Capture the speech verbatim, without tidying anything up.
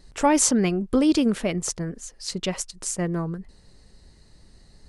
Try something bleeding, for instance, suggested Sir Norman.